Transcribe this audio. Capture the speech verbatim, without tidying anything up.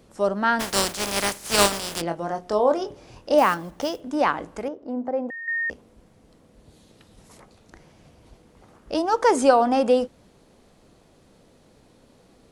formando generazioni di lavoratori e anche di altri imprenditori. In occasione dei